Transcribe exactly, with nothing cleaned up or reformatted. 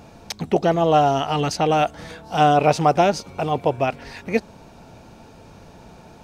tocant a la, a la sala uh, Rasmatàs en el Pop Bar. Aquest